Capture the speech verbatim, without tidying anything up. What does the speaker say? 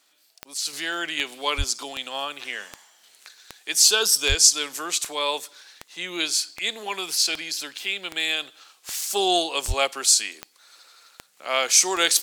the severity of what is going on here. It says this, that in verse twelve, he was in one of the cities, there came a man full of leprosy. Uh, short explanation.